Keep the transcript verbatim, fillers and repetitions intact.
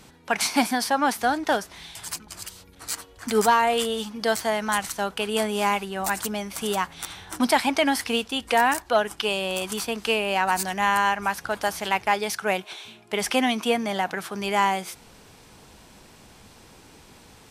Porque no somos tontos. Dubái, doce de marzo, querido diario, aquí me decía... Mucha gente nos critica porque dicen que abandonar mascotas en la calle es cruel, pero es que no entienden la profundidad